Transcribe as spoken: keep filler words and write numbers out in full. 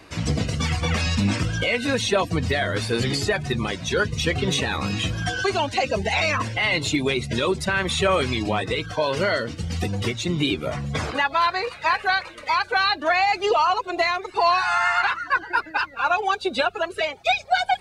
Angela Shelf Medeiros has accepted my jerk chicken challenge. We're gonna take them down. And she wastes no time showing me why they call her the Kitchen Diva. Now, Bobby, after I, after I drag you all up and down the park, I don't want you jumping up saying,